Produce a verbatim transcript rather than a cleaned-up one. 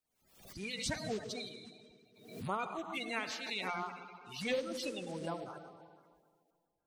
ဒီအချက်ကိုကြည့်မာကုပညာရှိတွေဟာယေရုရှလင်ကိုရောက်လာ